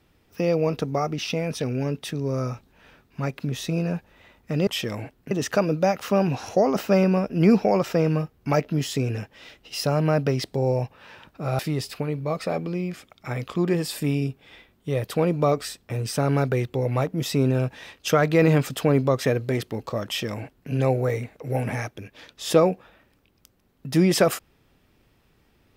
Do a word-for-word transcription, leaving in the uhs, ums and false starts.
there, one to Bobby Shantz and one to uh, Mike Mussina. And it show it is coming back from Hall of Famer, new Hall of Famer, Mike Mussina. He signed my baseball. Uh, fee is twenty bucks, I believe. I included his fee. Yeah, twenty bucks, and he signed my baseball. Mike Mussina. Try getting him for twenty bucks at a baseball card show. No way. It won't happen. So, do yourself